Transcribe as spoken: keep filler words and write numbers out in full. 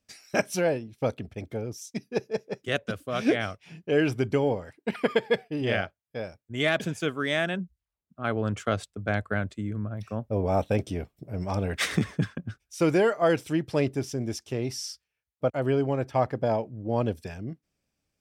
That's right, you fucking pinkos. Get the fuck out. There's the door. yeah, yeah. Yeah. In the absence of Rhiannon, I will entrust the background to you, Michael. Oh, wow. Thank you. I'm honored. So there are three plaintiffs in this case, but I really want to talk about one of them.